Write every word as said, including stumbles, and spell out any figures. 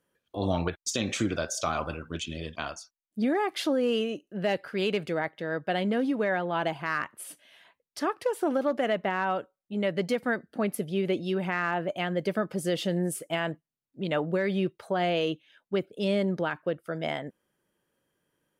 along with staying true to that style that it originated as. You're actually the creative director, but I know you wear a lot of hats. Talk to us a little bit about, you know, the different points of view that you have and the different positions and, you know, where you play within Blackwood for Men.